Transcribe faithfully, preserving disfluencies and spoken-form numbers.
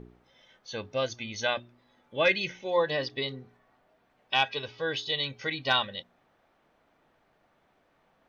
So Busby's up. Whitey Ford has been, after the first inning, pretty dominant.